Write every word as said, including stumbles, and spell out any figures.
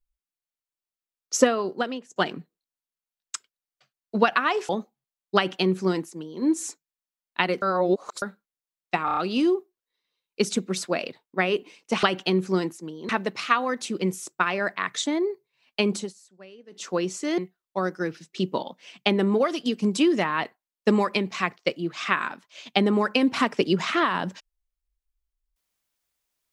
So let me explain. What I feel like influence means at its value is to persuade, right? To like influence means have the power to inspire action and to sway the choices or a group of people. And the more that you can do that, the more impact that you have. And the more impact that you have,